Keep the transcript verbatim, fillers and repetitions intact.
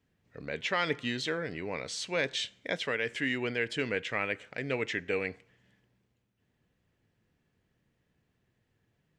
or Medtronic user and you want to switch, that's right, I threw you in there too, Medtronic. I know what you're doing.